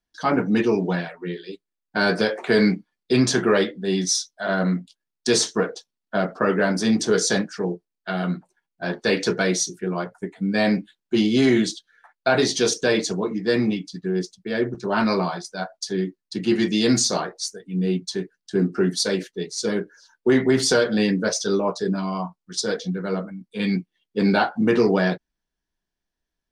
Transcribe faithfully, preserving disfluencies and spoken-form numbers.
kind of middleware, really, uh, that can integrate these um, disparate uh, programs into a central um, uh, database, if you like, that can then be used. That is just data. What you then need to do is to be able to analyze that to, to give you the insights that you need to, to improve safety. So we, we've certainly invested a lot in our research and development in, in that middleware